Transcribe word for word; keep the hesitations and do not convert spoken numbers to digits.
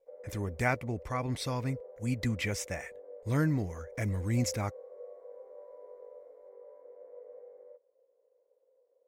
And through adaptable problem solving, we do just that. Learn more at marines dot com.